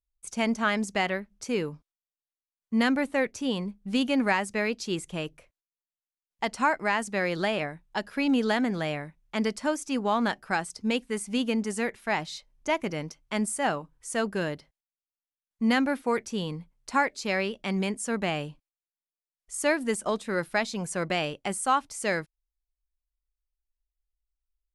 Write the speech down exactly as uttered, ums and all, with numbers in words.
It's ten times better, too. Number thirteen. Vegan Raspberry Cheesecake. A tart raspberry layer, a creamy lemon layer, and a toasty walnut crust make this vegan dessert fresh, decadent, and so, so good. Number fourteen. Tart cherry and mint sorbet. Serve this ultra-refreshing sorbet as soft serve